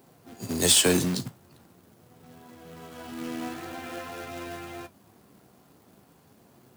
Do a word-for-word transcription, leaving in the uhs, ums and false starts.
Ne söyledin?